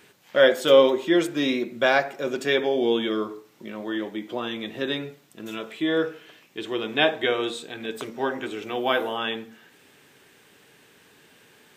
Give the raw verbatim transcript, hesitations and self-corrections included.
All right, so here's the back of the table where you're, you know, where you'll be playing and hitting, and then up here is where the net goes, and it's important because there's no white line.